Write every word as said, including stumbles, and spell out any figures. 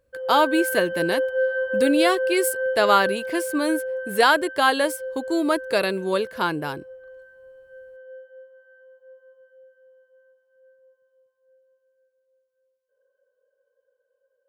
آبی سلطنت، دُنیا کِس تواریخس منٛز زیادٕ کالَس حکوٗمت کرن وول خاندان۔